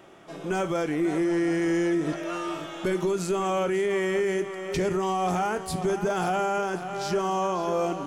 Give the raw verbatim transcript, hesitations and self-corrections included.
نبرید، بگذارید که راحت بدهد جان.